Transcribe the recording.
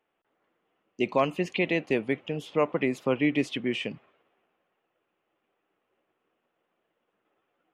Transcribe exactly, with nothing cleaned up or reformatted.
They confiscated their victims' properties for redistribution.